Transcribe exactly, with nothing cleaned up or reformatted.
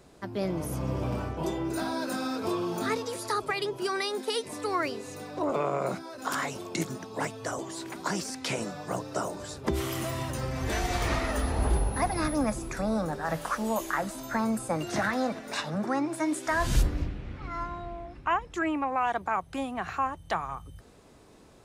Happens. Why did you stop writing Fiona and Cake stories? Uh, I didn't write those. Ice King wrote those. I've been having this dream about a cool ice prince and giant penguins and stuff. I dream a lot about being a hot dog.